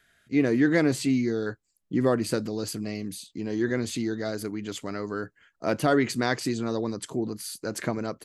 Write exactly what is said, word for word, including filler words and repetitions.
you know, you're going to see your, you've already said the list of names, you know, you're going to see your guys that we just went over. Uh, Tyrese Maxey is another one that's cool. That's, that's coming up